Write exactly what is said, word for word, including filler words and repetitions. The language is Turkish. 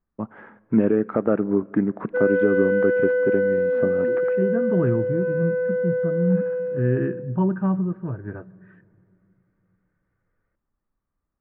Ama nereye kadar bu günü kurtaracağız onu da kestiremiyor insan artık. Şeyden dolayı oluyor. Bizim Türk insanının e, balık hafızası var biraz.